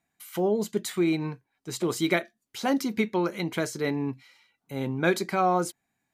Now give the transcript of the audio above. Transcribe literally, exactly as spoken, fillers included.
falls between the stores. So you get plenty of people interested in in motor cars,